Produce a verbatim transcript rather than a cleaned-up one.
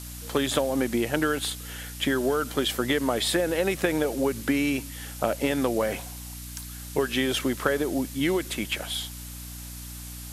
Please don't let me be a hindrance to your word. Please forgive my sin, anything that would be uh, in the way. Lord Jesus, we pray that you would teach us.